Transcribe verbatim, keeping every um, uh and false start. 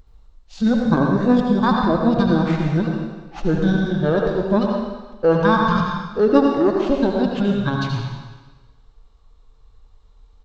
Phone ব্যবহার করে টাকা দেওয়ার সময় ফোনের হাত হাতে আগের দিন এবং একশো টাকা যোগ গেছে।